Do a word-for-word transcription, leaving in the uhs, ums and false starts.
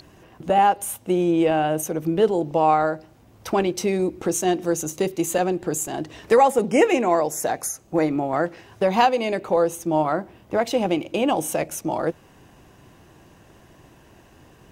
That's the uh, sort of middle bar, twenty-two percent versus fifty-seven percent. They're also giving oral sex way more. They're having intercourse more. They're actually having anal sex more.